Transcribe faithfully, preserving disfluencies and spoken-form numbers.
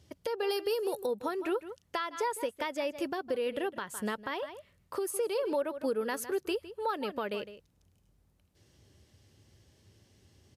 ଯେତେବେଳେ ବି ମୁଁ ଓଭନରୁ ତାଜା ସେକା ଯାଇଥିବା ବ୍ରେଡର ବାସ୍ନା ପାଏ, ଖୁସିରେ ମୋର ପୁରୁଣା ସ୍ମୃତି ମନେ ପଡ଼େ।